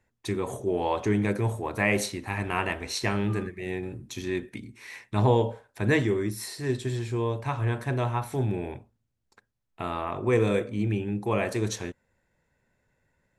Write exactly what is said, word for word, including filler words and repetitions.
这个火就应该跟火在一起，他还拿两个香在那边就是比，然后反正有一次就是说他好像看到他父母，呃，为了移民过来这个城。